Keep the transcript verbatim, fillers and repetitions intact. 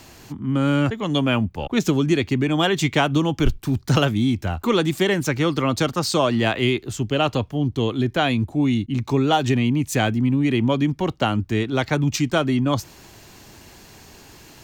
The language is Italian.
Mm, secondo me un po'. Questo vuol dire che bene o male ci cadono per tutta la vita, con la differenza che oltre una certa soglia e superato appunto l'età in cui il collagene inizia a diminuire in modo importante, la caducità dei nostri